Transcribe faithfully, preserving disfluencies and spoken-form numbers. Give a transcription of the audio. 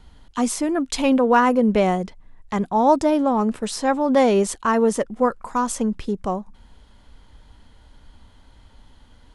I soon obtained a wagon bed, and all day long for several days I was at work crossing people.